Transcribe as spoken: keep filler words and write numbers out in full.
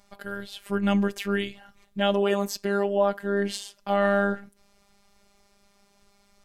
walkers for number three. Now the Wayland Sparrow walkers are